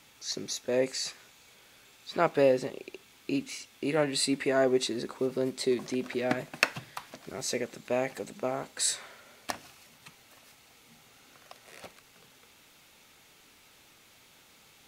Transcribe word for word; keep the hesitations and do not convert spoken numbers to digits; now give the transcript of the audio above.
some specs. It's not bad. It's eight hundred C P I, which is equivalent to D P I. Now let's check out the back of the box.